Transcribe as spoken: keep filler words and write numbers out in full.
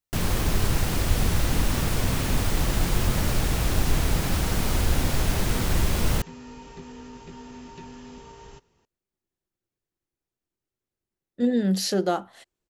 嗯，是的。